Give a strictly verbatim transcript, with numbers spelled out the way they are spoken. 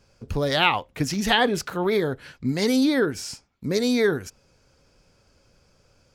play out because he's had his career many years, many years.